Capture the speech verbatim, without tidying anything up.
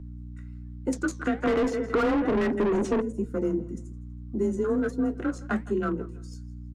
Estos cráteres pueden tener dimensiones diferentes, desde unos metros a kilómetros.